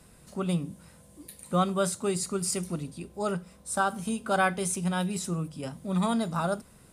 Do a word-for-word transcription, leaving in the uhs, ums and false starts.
Cooling don Bosco school से पूरी की और साथ ही कराटे सीखना भी शुरू किया। उन्होंने भारत